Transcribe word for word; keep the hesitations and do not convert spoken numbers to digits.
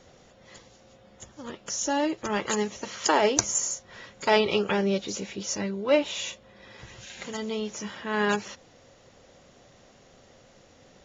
like so. Right, and then for the face, again, ink around the edges if you so wish. Going to need to have